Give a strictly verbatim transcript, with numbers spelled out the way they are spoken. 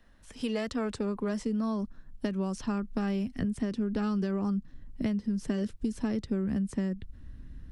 He led her to a grassy knoll that was hard by, and sat her down thereon, and himself beside her, and said,